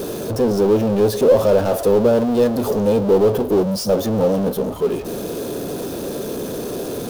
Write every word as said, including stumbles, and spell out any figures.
ازدواج اونجاست که آخر هفته ها برمیگردی خونه بابا تو قرمه سبزی مامانتو میخوری.